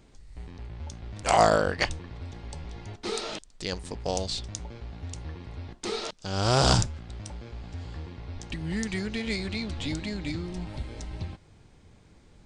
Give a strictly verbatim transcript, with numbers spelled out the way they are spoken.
Arrgh. Damn footballs. Ah. Do do do do do do do do.